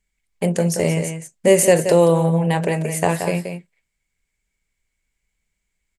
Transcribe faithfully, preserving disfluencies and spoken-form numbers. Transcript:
Entonces, debe ser todo un aprendizaje